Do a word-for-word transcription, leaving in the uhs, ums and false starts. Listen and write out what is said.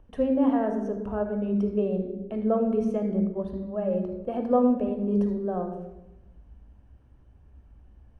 'Tween the houses of parvenu divine and long descended Wotton Wade, there had long been little love.